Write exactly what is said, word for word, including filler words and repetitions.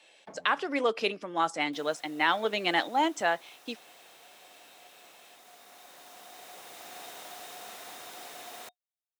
So after relocating from Los Angeles and now living in Atlanta, he